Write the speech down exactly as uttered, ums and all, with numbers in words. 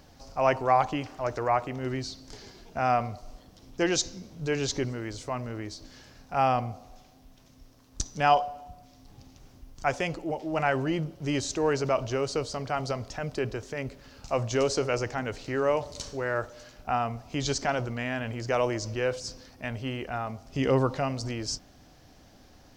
I like Rocky. I like the Rocky movies. Um, they're just they're just good movies, fun movies. Um, now, I think w- when I read these stories about Joseph, sometimes I'm tempted to think of Joseph as a kind of hero, where um, he's just kind of the man, and he's got all these gifts, and he um, he overcomes these